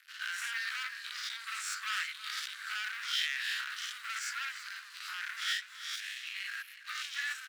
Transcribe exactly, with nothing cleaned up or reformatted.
Хороший.